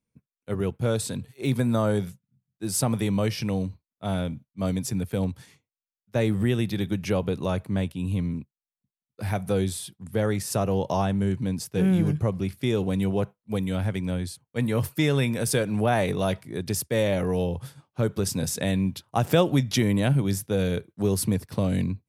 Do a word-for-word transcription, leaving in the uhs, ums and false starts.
a real person, even though there's some of the emotional uh, moments in the film, they really did a good job at like making him have those very subtle eye movements that mm. you would probably feel when you're what when you're having those when you're feeling a certain way, like despair or hopelessness. And I felt with Junior, who is the Will Smith clone,